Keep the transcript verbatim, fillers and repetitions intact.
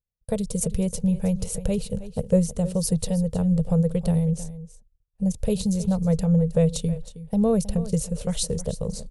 Predators appear to me by anticipation, like those devils who turn the damned upon the gridirons. And as patience is not my dominant virtue, I am always tempted to thrash those devils.